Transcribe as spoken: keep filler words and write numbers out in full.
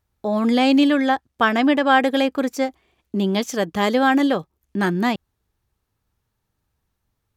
ഓൺലൈനിലുള്ള പണമിടപാടുകളെക്കുറിച്ച് നിങ്ങൾ ശ്രദ്ധാലുവാണല്ലോ, നന്നായി.